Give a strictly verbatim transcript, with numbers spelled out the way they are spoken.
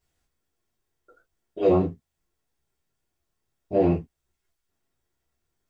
응, 응.